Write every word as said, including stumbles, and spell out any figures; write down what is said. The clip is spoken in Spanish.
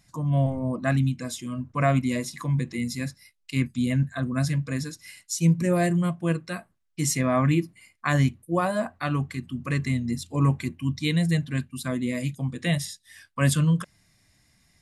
como la limitación por habilidades y competencias que piden algunas empresas, siempre va a haber una puerta que se va a abrir adecuada a lo que tú pretendes o lo que tú tienes dentro de tus habilidades y competencias. Por eso nunca